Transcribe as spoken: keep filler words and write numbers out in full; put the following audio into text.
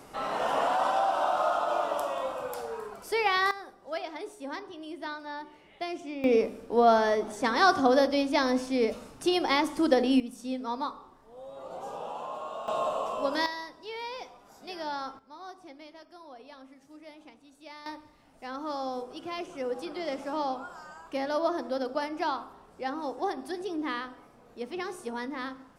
虽然我也很喜欢听离桑呢，但是我想要投的对象是 Team S 二 的李雨琦、毛毛。我们因为那个毛毛前辈，他跟我一样是出身陕西西安，然后一开始我进队的时候，给了我很多的关照，然后我很尊敬他，也非常喜欢他。